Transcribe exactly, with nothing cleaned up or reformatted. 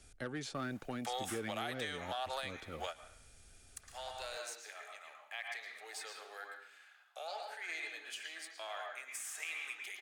Every sign points Both to getting what away I do, modeling, what Paul does, you know, acting and voiceover work. All creative industries are insanely gated.